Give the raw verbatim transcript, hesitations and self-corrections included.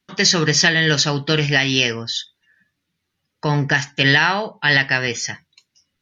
sobresalen los autores gallegos, con Castelao a la cabeza.